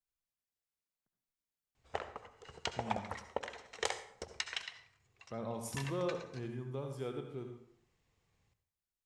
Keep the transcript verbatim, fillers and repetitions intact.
Hmm. Ben aslında Alien'dan ziyade Pred-